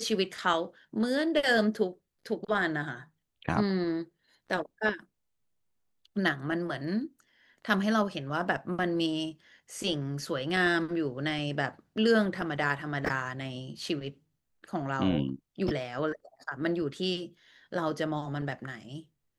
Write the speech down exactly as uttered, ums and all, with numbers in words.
ชีวิตเขาเหมือนเดิมทุกทุกวันนะคะครัอืบม แต่ว่าหนังมันเหมือนทำให้เราเห็นว่าแบบมันมีสิ่งสวยงามอยู่ในแบบเรื่องธรรมดาธรรมดาในชีวิตของเราอืมอยู่แล้วอะไรอย่างเงี้ยค่ะมันอยู่ที่เราจะมองมันแบบไหน